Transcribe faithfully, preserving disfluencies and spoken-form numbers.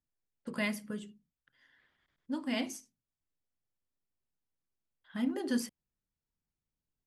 Tu conhece Pode? Não conhece? Ai, meu Deus.